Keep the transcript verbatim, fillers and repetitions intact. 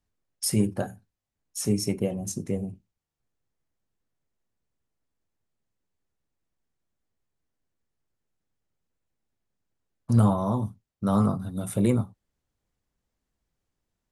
Sí, está. Sí, sí tiene, sí tiene. No, no, no, no es felino.